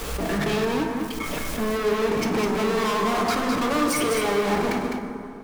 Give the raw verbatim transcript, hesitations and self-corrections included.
تتكلم مع بعض خلاص كده يعني